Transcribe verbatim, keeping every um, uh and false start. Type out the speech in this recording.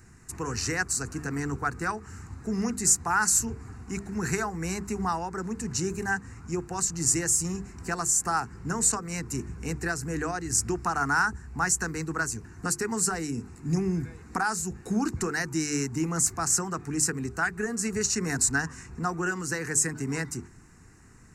projetos aqui também no quartel, com muito espaço e com realmente uma obra muito digna, e eu posso dizer assim que ela está não somente entre as melhores do Paraná, mas também do Brasil. Nós temos aí, num prazo curto, né, de, de emancipação da Polícia Militar, grandes investimentos, né? Inauguramos aí recentemente